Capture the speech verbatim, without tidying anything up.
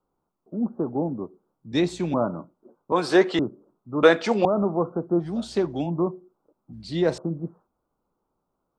Um segundo desse um ano. Vamos dizer que durante um ano você teve um segundo de, assim, de